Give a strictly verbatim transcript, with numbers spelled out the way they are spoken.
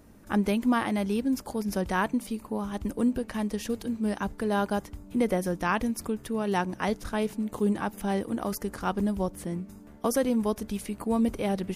Am Denkmal einer lebensgroßen Soldatenfigur hatten Unbekannte Schutt und Müll abgelagert, hinter der Soldatenskulptur lagen Altreifen, Grünabfall und ausgegrabene Wurzeln. Außerdem wurde die Figur mit Erde